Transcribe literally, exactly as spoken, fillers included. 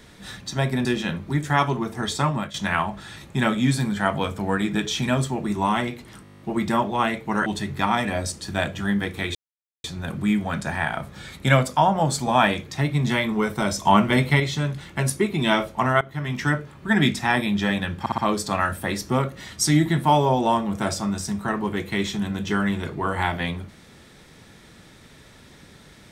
to make a decision. We've traveled with her so much now, you know, using the travel authority, that she knows what we like, what we don't like, what are able to guide us to that dream vacation that we want to have. You know, it's almost like taking Jane with us on vacation. And speaking of, on our upcoming trip, we're going to be tagging Jane and post on our Facebook, so you can follow along with us on this incredible vacation and the journey that we're having.